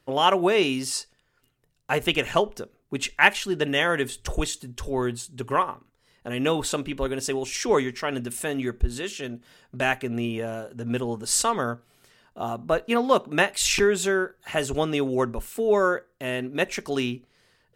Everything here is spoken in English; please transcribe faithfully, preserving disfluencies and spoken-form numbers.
a lot of ways, I think it helped him, which actually the narrative's twisted towards DeGrom. And I know some people are going to say, well, sure, you're trying to defend your position back in the uh, the middle of the summer. Uh, but, you know, look, Max Scherzer has won the award before, and metrically,